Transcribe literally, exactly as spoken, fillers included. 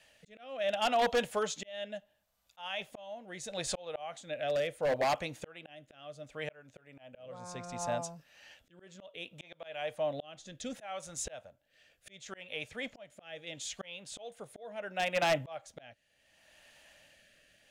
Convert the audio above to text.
You know, an unopened first-gen iPhone recently sold at auction at L A for a whopping thirty-nine thousand three hundred thirty-nine dollars and sixty cents. Wow. The original eight gigabyte iPhone launched in two thousand seven, featuring a three point five inch screen, sold for four hundred ninety-nine bucks back.